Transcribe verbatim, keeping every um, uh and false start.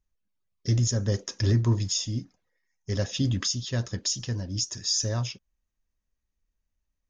Elisabeth Lebovici est la fille du psychiatre et psychanalyste Serge